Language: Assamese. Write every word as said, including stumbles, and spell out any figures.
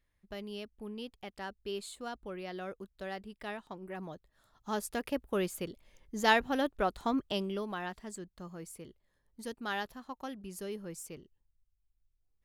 বানিয়ে পুণেত এটা পেশ্বৱা পৰিয়ালৰ উত্তৰাধিকাৰ সংগ্ৰামত হস্তক্ষেপ কৰিছিল যাৰ ফলত প্ৰথম এংলো মাৰাঠা যুদ্ধ হৈছিল য'ত মাৰাঠাসকল বিজয়ী হৈছিল।